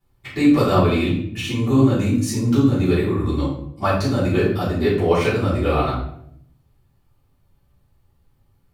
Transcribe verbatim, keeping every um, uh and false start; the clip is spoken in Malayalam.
ടി പദാവലിയിൽ ഷിംഗോ നദി സിന്ധു നദി വരെ ഒഴുകുന്നു, മറ്റ് നദികൾ അതിന്റെ പോഷകനദികളാണ്.